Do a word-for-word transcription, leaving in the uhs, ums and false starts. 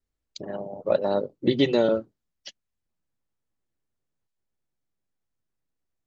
à, gọi là beginner.